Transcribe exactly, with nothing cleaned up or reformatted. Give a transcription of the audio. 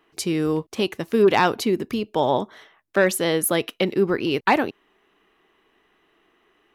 to take the food out to the people versus like an Uber Eats. I don't